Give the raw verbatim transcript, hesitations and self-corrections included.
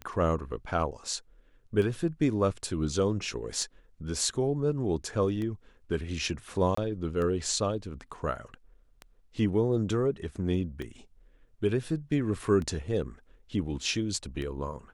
crowd of a palace. But if it be left to his own choice, the schoolman will tell you that he should fly the very sight of the crowd. He will endure it if need be, but if it be referred to him, he will choose to be alone.